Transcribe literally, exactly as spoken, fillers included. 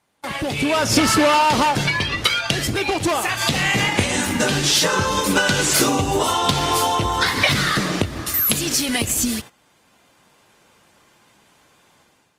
Pour toi ce soir, exprès pour toi. D J Maxi.